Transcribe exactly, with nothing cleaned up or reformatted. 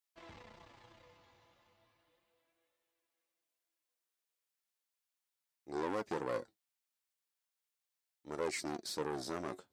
Глава первая. Мрачный сырой замок